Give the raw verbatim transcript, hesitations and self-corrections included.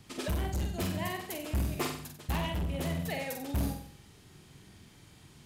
Toma chocolate para que dé feo.